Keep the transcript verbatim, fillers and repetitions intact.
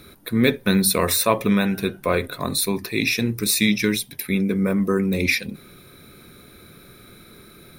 Commitments are supplemented by consultation procedures between the member nations.